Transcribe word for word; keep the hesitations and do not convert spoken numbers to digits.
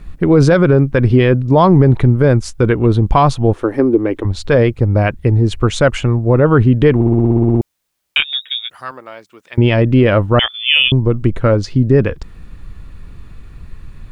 It was evident that he had long been convinced that it was impossible for him to make a mistake, and that, in his perception, whatever he did harmonized with any idea of right, but because he did it.